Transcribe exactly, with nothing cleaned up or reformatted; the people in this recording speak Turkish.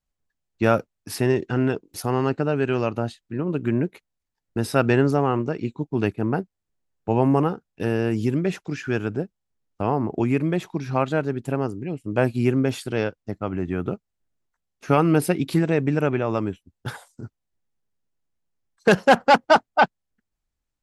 Ya seni hani sana ne kadar veriyorlar daha şimdi biliyor musun da günlük? Mesela benim zamanımda ilkokuldayken ben babam bana e, yirmi beş kuruş verirdi. Tamam mı? O yirmi beş kuruş harcar da bitiremezdim biliyor musun? Belki yirmi beş liraya tekabül ediyordu. Şu an mesela iki liraya bir lira bile alamıyorsun.